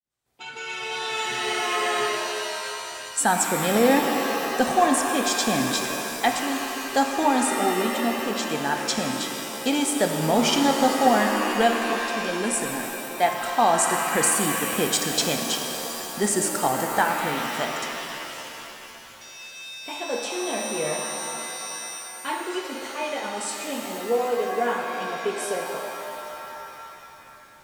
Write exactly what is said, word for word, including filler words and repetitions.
Sounds familiar? The horn's pitch changed. Actually, the horn's original pitch did not change. It is the motion of the horn relative to the listener that caused the perceived pitch to change. This is called the Doppler effect. I have a tuner here. I'm going to tie it on a string and roll it around in a big circle.